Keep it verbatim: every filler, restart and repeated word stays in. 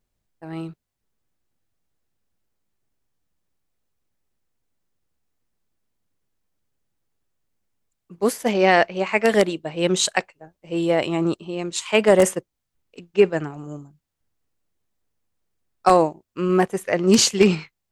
تمام. بص، هي هي حاجة غريبة، هي مش أكلة، هي يعني هي مش حاجة ريسبت. الجبن عموما. اه، ما تسألنيش ليه.